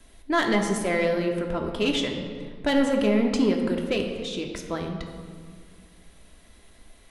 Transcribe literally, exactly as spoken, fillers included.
Not necessarily for publication, but as a guarantee of good faith, she explained.